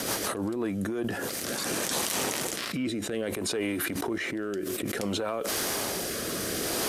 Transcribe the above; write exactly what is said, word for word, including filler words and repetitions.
a really good, easy thing I can say. If you push here, it, it comes out.